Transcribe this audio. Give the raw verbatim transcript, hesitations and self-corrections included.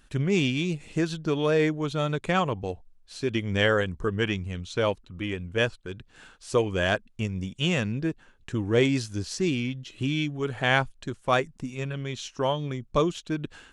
To me, his delay was unaccountable, sitting there and permitting himself to be invested, so that, in the end, to raise the siege, he would have to fight the enemy strongly posted